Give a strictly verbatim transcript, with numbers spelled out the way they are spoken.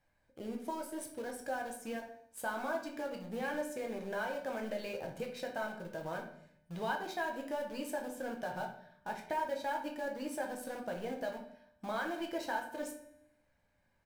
इन्फोसिस् पुरस्कारस्य सामाजिकविज्ञानस्य निर्णायकमण्डले अध्यक्षतां कृतवान्। द्वादशाधिकद्विसहस्रं तः अष्टादशाधिकद्विसहस्रं पर्यन्तं मानविकशास्त्र